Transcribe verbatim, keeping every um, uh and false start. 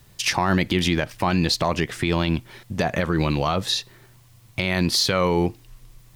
charm. It gives you that fun, nostalgic feeling that everyone loves. And so